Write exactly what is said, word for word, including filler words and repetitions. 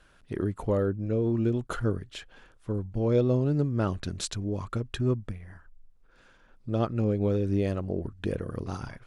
It required no little courage for a boy alone in the mountains to walk up to a bear, not knowing whether the animal were dead or alive.